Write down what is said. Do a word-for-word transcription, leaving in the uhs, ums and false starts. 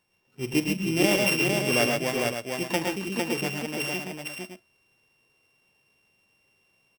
Le début primaire de la foi, y compris toutes les informations